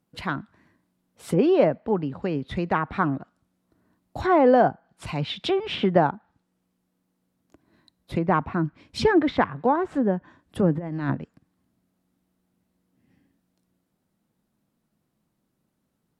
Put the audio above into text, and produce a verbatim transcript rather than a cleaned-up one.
场，谁也不理会崔大胖了。快乐才是真实的。崔大胖像个傻瓜似的坐在那里。